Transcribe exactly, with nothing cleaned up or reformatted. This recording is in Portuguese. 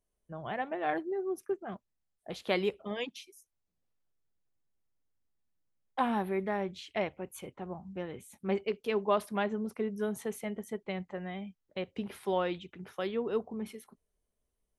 Não era a melhor das minhas músicas, não. Acho que ali antes. Ah, verdade. É, pode ser, tá bom, beleza. Mas é que eu gosto mais da música ali dos anos sessenta, setenta, né? É Pink Floyd. Pink Floyd eu, eu comecei a escutar.